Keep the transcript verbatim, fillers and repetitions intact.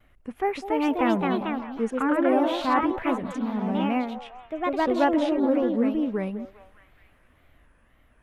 The first thing I found out was Armadale's shabby present in my marriage, the rubbishy little ruby ring.